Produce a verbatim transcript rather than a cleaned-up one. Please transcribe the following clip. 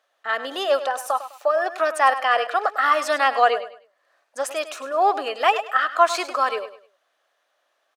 हामीले एउटा सफल प्रचार कार्यक्रम आयोजना गर्यौं जसले ठुलो भिडलाई आकर्षित गर्यो।